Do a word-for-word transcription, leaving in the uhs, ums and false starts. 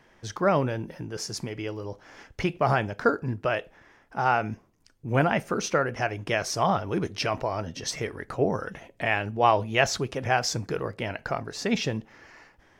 has grown, and, and this is maybe a little peek behind the curtain, but um, when I first started having guests on, we would jump on and just hit record. And while, yes, we could have some good organic conversation,